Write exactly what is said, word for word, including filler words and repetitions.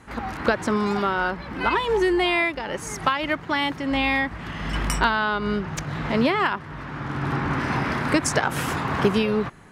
Got some uh, limes in there, got a spider plant in there, um, and yeah, good stuff. Give you